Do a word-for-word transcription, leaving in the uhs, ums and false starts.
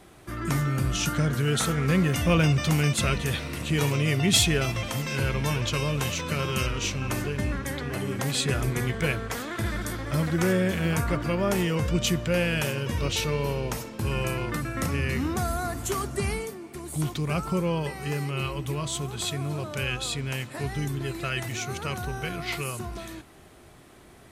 Šukarti Veseli Nenge, palem tumencake, ki romani emisija, romanen čavalne šukar šunden tumari emisija minipe. Avdive kapravai opucipe bašo kulturakoro jem odovaso desinula pe sine kodu imiljeta i bišo štarto berš,